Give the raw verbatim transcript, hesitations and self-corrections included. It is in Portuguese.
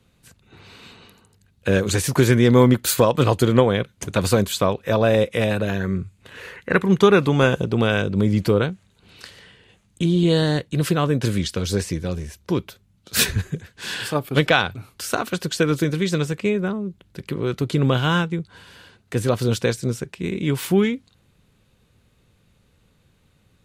Uh, o José Cid, que hoje em dia é meu amigo pessoal, mas na altura não era, eu estava só a entrevistá-lo. Ela era, era promotora de uma, de uma, de uma editora. E, uh, e no final da entrevista ao José Cid, ela disse: puto, vem cá, tu sabes, tu gostei da tua entrevista, não sei o quê, não, estou aqui numa rádio, queres ir lá fazer uns testes, não sei o quê. E eu fui.